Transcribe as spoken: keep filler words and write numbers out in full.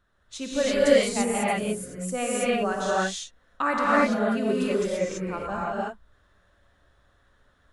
She put it into his hand instantly, saying in blush, "I did not know you would do this, Papa."